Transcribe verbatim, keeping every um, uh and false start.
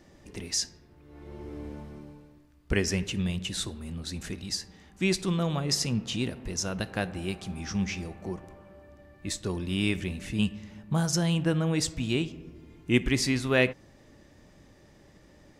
três. Presentemente sou menos infeliz, visto não mais sentir a pesada cadeia que me jungia ao corpo. Estou livre, enfim, mas ainda não expiei, e preciso é